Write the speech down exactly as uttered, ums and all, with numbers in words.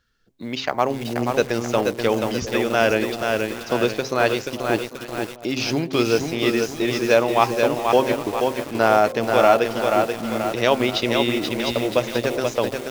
me chamaram me muita chamaram atenção, muita que é o Mista e o Naranjo. São dois personagens que, tipo, e juntos, assim, eles, eles fizeram um arco cômico na temporada que realmente me chamou bastante atenção.